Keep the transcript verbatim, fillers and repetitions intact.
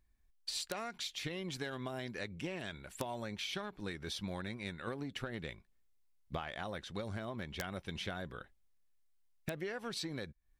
Stocks changed their mind again, falling sharply this morning in early trading. By Alex Wilhelm and Jonathan Scheiber. Have you ever seen a